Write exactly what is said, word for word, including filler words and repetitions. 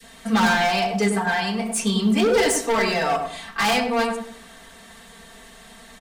my design team videos for you. I am going